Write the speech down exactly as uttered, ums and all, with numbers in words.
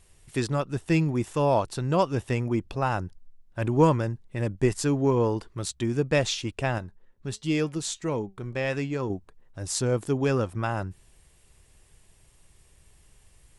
Life is not the thing we thought, and not the thing we plan, and woman, in a bitter world, must do the best she can, must yield the stroke and bear the yoke, and serve the will of man.